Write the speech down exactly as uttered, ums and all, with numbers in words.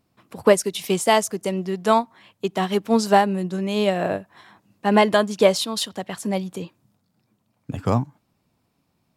pourquoi est-ce que tu fais ça, ce que tu aimes dedans, et ta réponse va me donner euh, pas mal d'indications sur ta personnalité. D'accord.